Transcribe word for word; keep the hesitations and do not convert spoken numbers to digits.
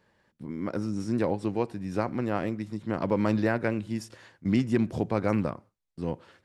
Also das sind ja auch so Worte, die sagt man ja eigentlich nicht mehr, aber mein Lehrgang hieß Medienpropaganda. So,